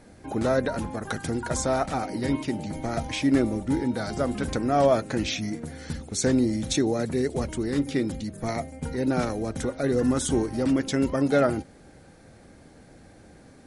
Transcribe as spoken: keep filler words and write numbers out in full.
Kula da albarkatun ƙasa a yankin Difa shine maudu'in da za mu tattaunawa kan shi. Ku sani cewa dai wato yankin Difa yana wato arewa maso yammacin bangaren